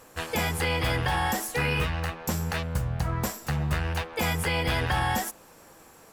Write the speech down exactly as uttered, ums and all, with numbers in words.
Dancing in the street. Dancing in the